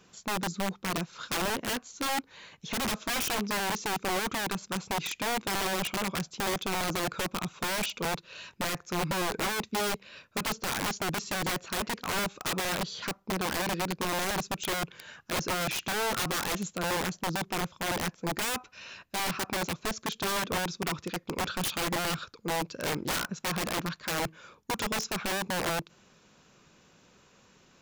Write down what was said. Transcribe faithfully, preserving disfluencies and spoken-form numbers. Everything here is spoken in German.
Besuch bei der Frauenärztin. Ich hatte davor schon so ein bisschen Vermutung, dass was nicht stimmt, weil man ja schon noch als Teenager mal seinen Körper erforscht und merkt so, hm, irgendwie hört das da alles ein bisschen sehr zeitig auf, aber ich habe mir dann eingeredet, naja, das wird schon alles irgendwie stimmen, aber als es dann den ersten Besuch bei der Frauenärztin gab, äh, hat man es auch festgestellt und es wurde auch direkt ein Ultraschall gemacht und ähm, ja, es war halt einfach kein Uterus vorhanden und